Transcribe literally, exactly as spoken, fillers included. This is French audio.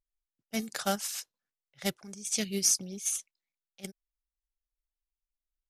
Pencroff, répondit Cyrus Smith,